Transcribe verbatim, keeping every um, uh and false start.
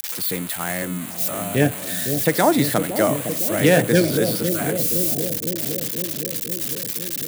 at the same time. Uh, yeah. yeah. Technologies come and go, right? Yeah. Like this, no, this is a fact.